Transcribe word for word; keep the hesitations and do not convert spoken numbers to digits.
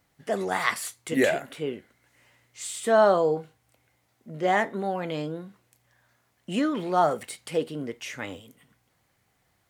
the last to, yeah. to, to. So, that morning, you loved taking the train.